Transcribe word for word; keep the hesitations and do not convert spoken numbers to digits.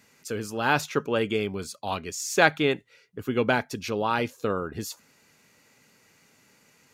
So his last triple A game was August second. If we go back to July third, his